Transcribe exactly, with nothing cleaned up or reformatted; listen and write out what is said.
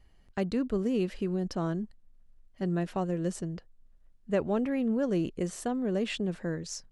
I do believe," he went on, and my father listened, "that Wandering Willie is some relation of hers.